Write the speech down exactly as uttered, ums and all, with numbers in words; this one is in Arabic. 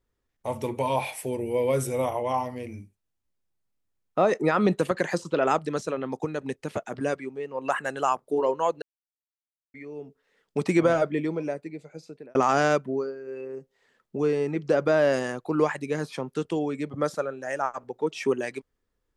افضل بقى احفر وازرع واعمل. اه يا عم، انت فاكر حصه الالعاب دي مثلا لما كنا بنتفق قبلها بيومين والله احنا هنلعب كوره ونقعد نلعب يوم، وتيجي بقى اه. قبل اليوم اللي هتيجي في حصه الالعاب و... ونبدا بقى كل واحد يجهز شنطته ويجيب مثلا اللي هيلعب بكوتش واللي هيجيب